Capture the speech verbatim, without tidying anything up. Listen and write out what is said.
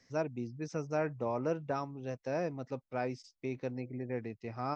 हजार बीस बीस हजार डॉलर दाम रहता है, मतलब प्राइस पे करने के लिए रेडी थे। हाँ